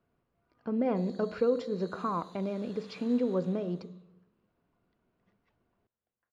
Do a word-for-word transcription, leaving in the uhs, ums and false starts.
A man approached the car and an exchange was made.